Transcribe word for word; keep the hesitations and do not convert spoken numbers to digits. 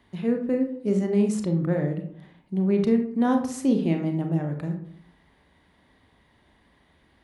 The hoopoe is an eastern bird, and we do not see him in America.